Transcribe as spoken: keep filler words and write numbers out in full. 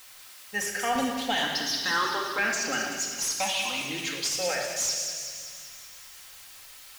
This common plant is found on grasslands, especially neutral soils.